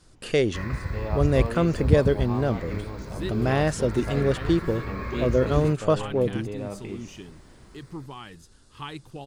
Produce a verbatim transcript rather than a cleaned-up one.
occasion, when they come together in numbers, the mass of the English people are their own trustworthy solution. It provides high quality